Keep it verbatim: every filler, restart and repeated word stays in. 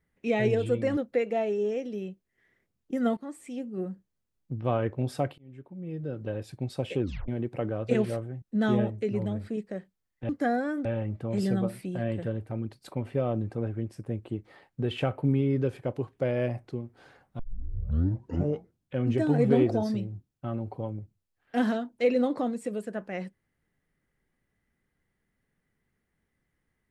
E aí eu tô Tadinho. tentando pegar ele e não consigo. Vai com um saquinho de comida, desce com um sachêzinho ali pra gata Eu, e já vem. E não, aí, ele não não vem. fica. Tentando, É, então ele você não vai. É, então fica. ele tá muito desconfiado. Então, de repente, você tem que deixar a comida, ficar por perto. Um- é um dia Então, por ele não vez, come. assim. Ah, não come. Aham, ele não come se você tá perto.